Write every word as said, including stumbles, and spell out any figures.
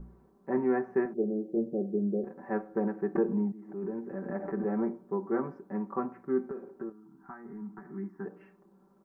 N U S says donations have been have benefited needy students and academic programs and contributed to high-impact research.